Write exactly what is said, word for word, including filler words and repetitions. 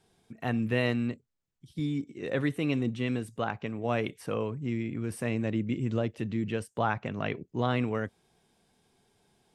And then he, everything in the gym is black and white. So he, he was saying that he'd, be, he'd like to do just black and light line work.